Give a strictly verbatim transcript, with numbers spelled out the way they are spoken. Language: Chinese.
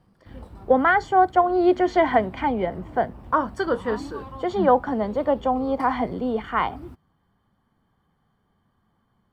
我妈说中医就是很看缘分哦，这个确实就是有可能这个中医他很厉害。